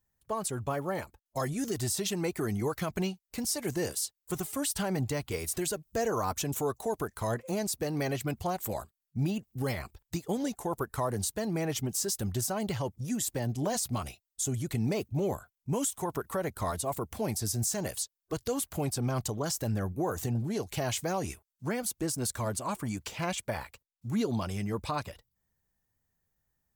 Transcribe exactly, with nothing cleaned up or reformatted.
Sponsored by Ramp. Are you the decision maker in your company? Consider this. For the first time in decades, there's a better option for a corporate card and spend management platform. Meet Ramp, the only corporate card and spend management system designed to help you spend less money so you can make more. Most corporate credit cards offer points as incentives, but those points amount to less than their worth in real cash value. Ramp's business cards offer you cash back, real money in your pocket.